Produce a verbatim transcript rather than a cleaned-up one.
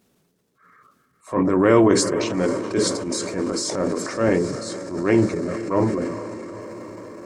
From the railway station at a distance came the sound of trains, ringing and rumbling.